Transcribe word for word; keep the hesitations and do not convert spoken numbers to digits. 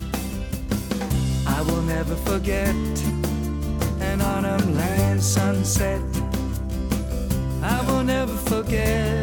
I will never forget an autumn land sunset. I will never forget